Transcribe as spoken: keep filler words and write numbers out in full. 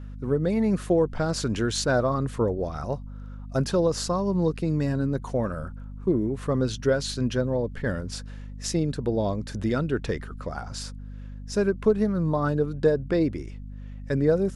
The remaining four passengers sat on for a while, until a solemn-looking man in the corner, who, from his dress and general appearance, seemed to belong to the undertaker class, said it put him in mind of a dead baby, and the other